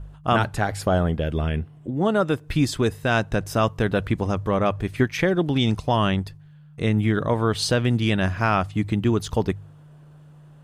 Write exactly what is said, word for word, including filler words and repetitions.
Um, Not tax filing deadline. One other piece with that that's out there that people have brought up, if you're charitably inclined and you're over seventy and a half, you can do what's called a